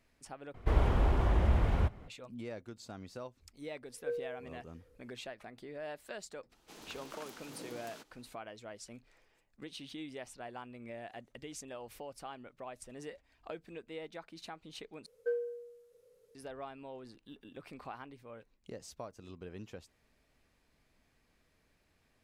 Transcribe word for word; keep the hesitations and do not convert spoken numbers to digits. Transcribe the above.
Let's have a look. Sean. Yeah, good, Sam. Yourself? Yeah, good stuff. Yeah, I'm, well in, a, I'm in good shape, thank you. Uh, first up, Sean, before we come to uh, come to Friday's racing, Richard Hughes yesterday landing a, a, a decent little four-timer at Brighton. Has it opened up the uh, Jockeys Championship once? Is that Ryan Moore was l looking quite handy for it? Yeah, it sparked a little bit of interest.